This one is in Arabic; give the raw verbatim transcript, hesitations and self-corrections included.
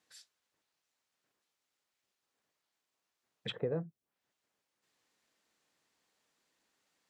مش كده؟